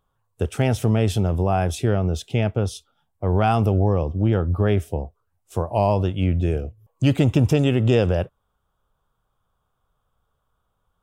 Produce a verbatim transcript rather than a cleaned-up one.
the transformation of lives here on this campus, around the world. We are grateful for all that you do. You can continue to give at